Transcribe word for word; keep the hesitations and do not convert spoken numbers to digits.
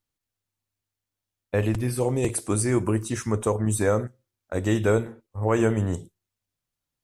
Elle est désormais exposée au British Motor Museum, à Gaydon, Royaume-Uni.